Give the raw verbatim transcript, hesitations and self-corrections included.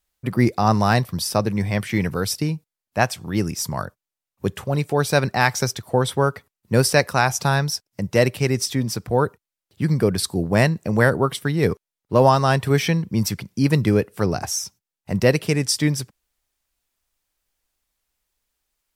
degree online from Southern New Hampshire University? That's really smart. With twenty-four seven access to coursework, no set class times, and dedicated student support, you can go to school when and where it works for you. Low online tuition means you can even do it for less. And dedicated student support